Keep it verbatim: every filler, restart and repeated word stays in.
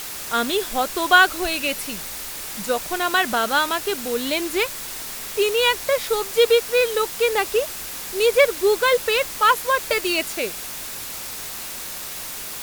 আমি হতবাক হয়ে গেছি যখন আমার বাবা আমাকে বললেন যে তিনি একটা সবজি বিক্রির লোককে নাকি নিজের গুগল পের পাসওয়ার্ডটা দিয়েছে।